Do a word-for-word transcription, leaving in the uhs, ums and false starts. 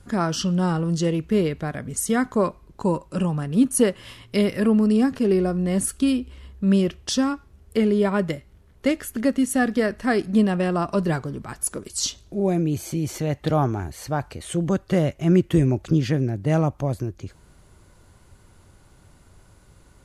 Kașunalungeri pe paramisiaco, co romanițe, e rumuniake lilavneski Mirča Elijade. Tekst ga tisarge taj ginavela od Dragoljub Acković. U emisiji Svet Roma svake subote emitujemo književna dela poznatih